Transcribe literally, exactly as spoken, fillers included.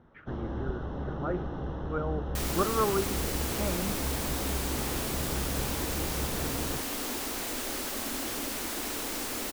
tree. Your, your life will literally change.